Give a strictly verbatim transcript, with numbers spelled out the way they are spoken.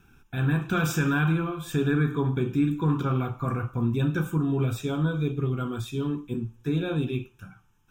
En estos escenarios se debe competir contra las correspondientes formulaciones de programación entera directa.